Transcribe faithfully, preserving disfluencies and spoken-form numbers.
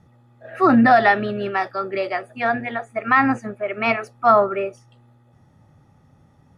Fundó la mínima congregación de los Hermanos Enfermeros Pobres.